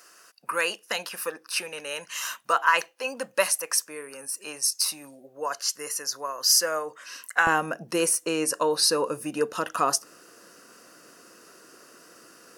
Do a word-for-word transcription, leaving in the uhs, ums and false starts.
great. Thank you for tuning in. But I think the best experience is to watch this as well. So um, this is also a video podcast.